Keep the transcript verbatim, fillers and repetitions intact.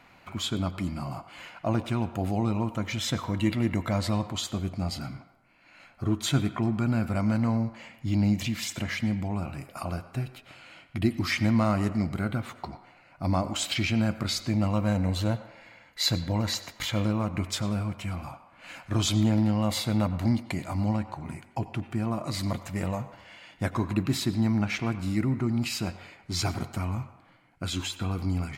se napínala, ale tělo povolilo, takže se chodidly dokázala postavit na zem. Ruce vykloubené v ramenou jí nejdřív strašně bolely, ale teď, kdy už nemá jednu bradavku a má ustřižené prsty na levé noze, se bolest přelila do celého těla. Rozmělnila se na buňky a molekuly, otupěla a zmrtvěla, jako kdyby si v něm našla díru, do níž se zavrtala a zůstala v ní ležet.